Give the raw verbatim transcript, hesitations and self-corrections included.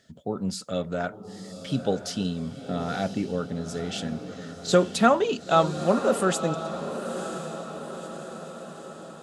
importance of that people team uh, at the organization. So tell me, um, one of the first things